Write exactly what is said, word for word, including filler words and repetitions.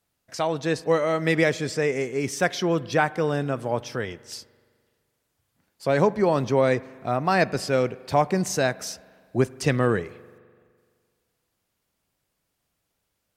sexologist, or, or maybe I should say a, a sexual Jacqueline of all trades. So I hope you all enjoy uh, my episode, Talkin' Sex with Timmerie.